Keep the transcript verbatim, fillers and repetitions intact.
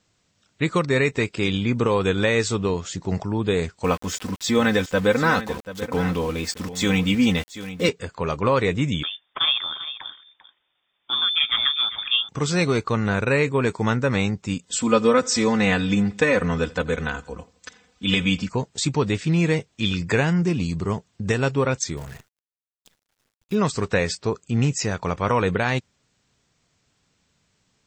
Ricorderete che il libro dell'Esodo si conclude con la costruzione del tabernacolo, secondo le istruzioni divine, e con la gloria di Dio. Prosegue con regole e comandamenti sull'adorazione all'interno del tabernacolo. Il Levitico si può definire il grande libro dell'adorazione. Il nostro testo inizia con la parola ebraica